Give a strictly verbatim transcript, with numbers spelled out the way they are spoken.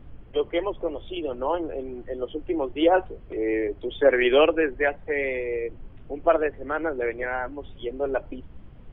lo que hemos conocido, ¿no? En, en, en los últimos días, eh, tu servidor desde hace un par de semanas le veníamos siguiendo la pista